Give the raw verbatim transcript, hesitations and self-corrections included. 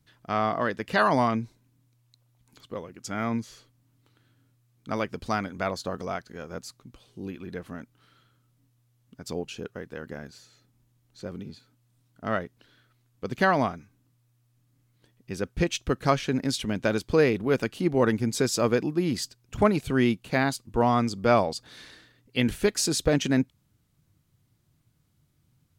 Uh, all right, the Carillon, spelled like it sounds. Not like the planet in Battlestar Galactica. That's completely different. That's old shit right there, guys. seventies. All right. But the Carillon is a pitched percussion instrument that is played with a keyboard and consists of at least twenty-three cast bronze bells in fixed suspension and